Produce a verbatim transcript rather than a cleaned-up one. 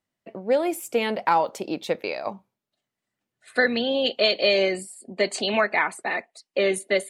really stand out to each of you? For me, it is the teamwork aspect, is this